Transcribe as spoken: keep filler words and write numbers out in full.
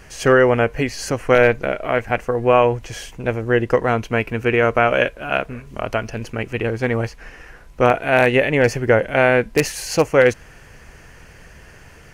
tutorial on a piece of software that I've had for a while, just never really got around to making a video about it. Um, I don't tend to make videos anyways. But uh, yeah, anyways, here we go. Uh, this software is